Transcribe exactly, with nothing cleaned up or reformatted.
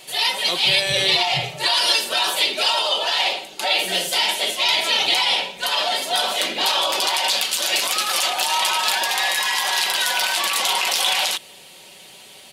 Okay. Douglas Wilson, go away. Raise the census hands again. Douglas Wilson, go away.